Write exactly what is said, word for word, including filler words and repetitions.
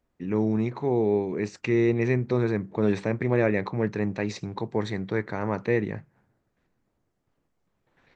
Lo único es que en ese entonces, en- cuando yo estaba en primaria, valían como el treinta y cinco por ciento de cada materia.